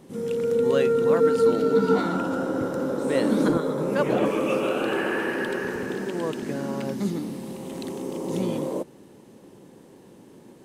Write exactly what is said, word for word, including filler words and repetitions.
Lake Barbazul. Vince. Double. Look, guys.